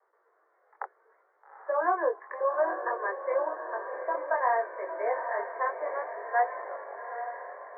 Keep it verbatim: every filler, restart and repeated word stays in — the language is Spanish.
Solo los clubes amateurs aplican para ascender al Championnat National.